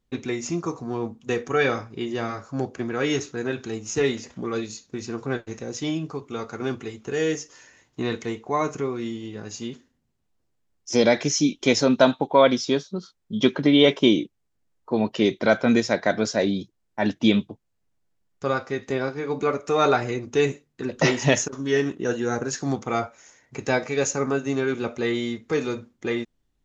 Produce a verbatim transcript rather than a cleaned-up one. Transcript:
el Play cinco como de prueba y ya como primero ahí, después en el Play seis, como lo, hic- lo hicieron con el G T A cinco, que lo sacaron en Play tres y en el Play cuatro y así. ¿Será que sí, que son tan poco avariciosos? Yo creería que como que tratan de sacarlos ahí al tiempo. Para que tenga que comprar toda la gente el Play seis también y ayudarles como para que tenga que gastar más dinero y la Play, pues los Play